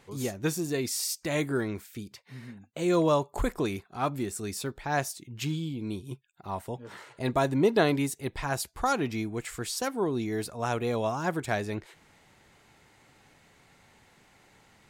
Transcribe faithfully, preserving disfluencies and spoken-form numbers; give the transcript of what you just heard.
Yeah, this is a staggering feat. Mm-hmm. A O L quickly, obviously, surpassed Genie, awful, yeah. and by the mid nineties, it passed Prodigy, which for several years allowed A O L advertising